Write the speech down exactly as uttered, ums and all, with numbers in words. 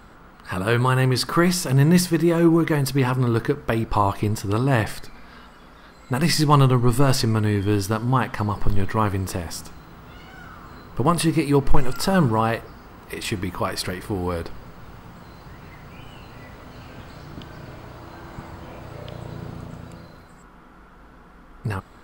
Hello, my name is Chris, and in this video we're going to be having a look at Bay Parking to the left. Now this is one of the reversing manoeuvres that might come up on your driving test. But once you get your point of turn right, it should be quite straightforward. Now,